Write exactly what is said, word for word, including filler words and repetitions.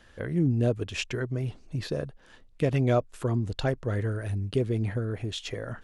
"You never disturb me," he said, getting up from the typewriter and giving her his chair.